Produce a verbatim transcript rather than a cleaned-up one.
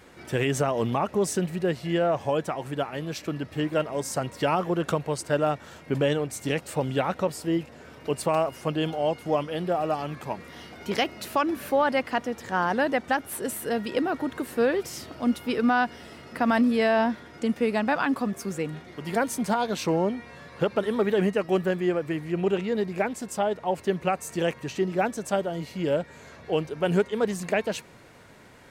Teresa und Markus sind wieder hier, heute auch wieder eine Stunde pilgern aus Santiago de Compostela. Wir melden uns direkt vom Jakobsweg und zwar von dem Ort, wo am Ende alle ankommen. Direkt von vor der Kathedrale. Der Platz ist äh, wie immer gut gefüllt und wie immer kann man hier den Pilgern beim Ankommen zusehen. Und die ganzen Tage schon hört man immer wieder im Hintergrund, wenn wir, wir moderieren hier die ganze Zeit auf dem Platz direkt. Wir stehen die ganze Zeit eigentlich hier und man hört immer diesen Gleiter